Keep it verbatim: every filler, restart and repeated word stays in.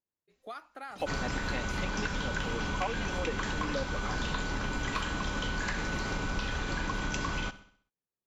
quattro. Top ten, how do you know that you love the house?